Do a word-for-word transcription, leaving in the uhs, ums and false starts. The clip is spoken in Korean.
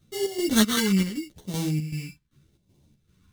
다가오는 봄.